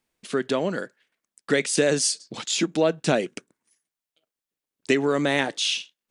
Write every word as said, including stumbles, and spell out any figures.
for a donor. Greg says, what's your blood type? They were a match.